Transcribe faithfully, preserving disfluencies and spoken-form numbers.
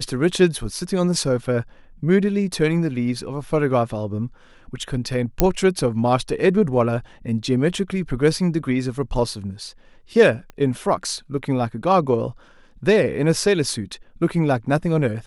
Mister Richards was sitting on the sofa, moodily turning the leaves of a photograph album, which contained portraits of Master Edward Waller in geometrically progressing degrees of repulsiveness. Here, in frocks, looking like a gargoyle. There, in a sailor suit, looking like nothing on earth.